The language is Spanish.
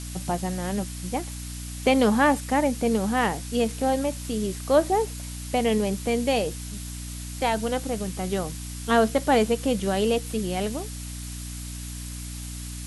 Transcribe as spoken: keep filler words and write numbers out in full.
No pasa nada, no, ya. Te enojas, Karen, te enojas. Y es que vos me exigís cosas, pero no entendés. Te hago una pregunta yo. ¿A vos te parece que yo ahí le exigí algo?